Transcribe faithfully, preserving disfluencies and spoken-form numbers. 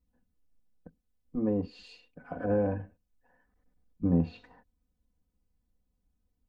ماشي آه ماشي.